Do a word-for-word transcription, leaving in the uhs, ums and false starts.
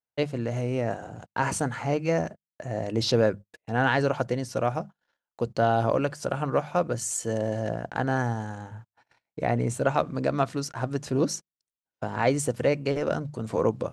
شايف اللي هي أحسن حاجة آآ للشباب، يعني أنا عايز أروحها تاني الصراحة، كنت هاقول لك الصراحة نروحها بس آه، أنا يعني الصراحة مجمّع فلوس حبّة فلوس، فعايز السفرية الجاية بقى نكون في أوروبا.